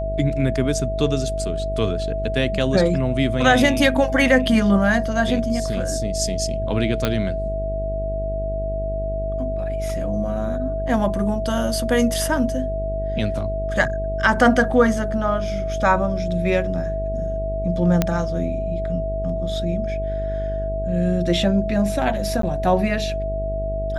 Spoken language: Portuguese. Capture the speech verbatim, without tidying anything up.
na cabeça de todas as pessoas, todas, até aquelas que Ok. não vivem Toda a gente ia em. cumprir aquilo, não é? Toda a Sim, gente tinha que sim, fazer. sim, sim, sim, obrigatoriamente. Opa, isso é uma, é uma pergunta super interessante. Então, Porque há, há tanta coisa que nós gostávamos de ver, não é? Implementado e, e que não conseguimos. Eh, deixa-me pensar, sei lá, talvez